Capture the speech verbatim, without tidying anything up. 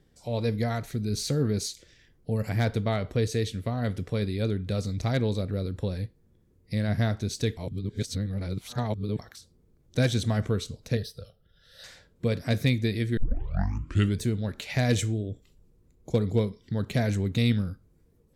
all they've got for this service, or I have to buy a PlayStation five to play the other dozen titles I'd rather play, and I have to stick with the box. That's just my personal taste, though. But I think that if you're pivot to a more casual, quote unquote, more casual gamer,